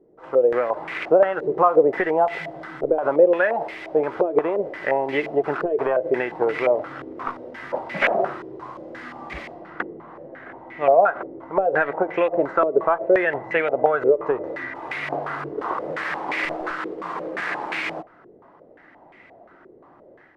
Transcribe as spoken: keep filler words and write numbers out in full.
really well. So the Anderson plug will be fitting up about the middle there, so you can plug it in and you, you can take it out if you need to as well. Alright, I might have a quick look inside the factory and see what the boys are up to.